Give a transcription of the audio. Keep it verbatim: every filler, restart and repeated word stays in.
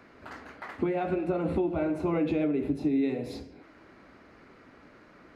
We haven't done a full band tour in Germany for two years.